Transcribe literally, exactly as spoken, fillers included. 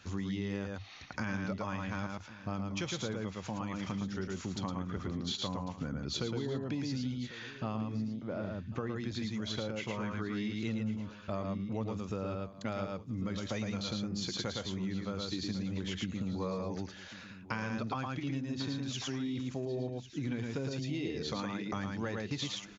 every year, and I have um, just over five hundred full-time equivalent staff members. So we're a busy, um, uh, very busy research library in um, one of the uh, most famous and successful universities in the English-speaking world. And I've been in this industry for, you know, thirty years. I, I've read history